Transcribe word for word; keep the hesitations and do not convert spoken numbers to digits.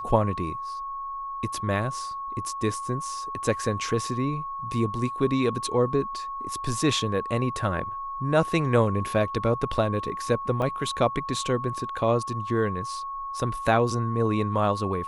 quantities. Its mass, its distance, its eccentricity, the obliquity of its orbit, its position at any time. Nothing known, in fact, about the planet except the microscopic disturbance it caused in Uranus, some thousand million miles away